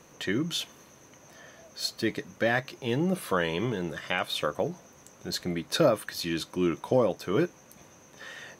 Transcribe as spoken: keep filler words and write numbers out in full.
tubes. Stick it back in the frame in the half circle. This can be tough because you just glued a coil to it.